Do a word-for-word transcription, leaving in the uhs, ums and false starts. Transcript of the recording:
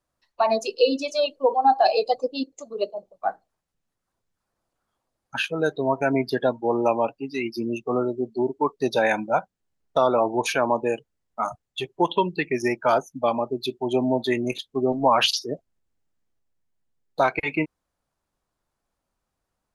মানে যে এই যে যে এই প্রবণতা, এটা থেকে একটু দূরে থাকতে পারো। আসলে তোমাকে আমি যেটা বললাম আর কি, যে এই জিনিসগুলো যদি দূর করতে যাই আমরা, তাহলে অবশ্যই আমাদের আহ, যে প্রথম থেকে যে কাজ, বা আমাদের যে প্রজন্ম, যে নেক্সট প্রজন্ম আসছে, তাকে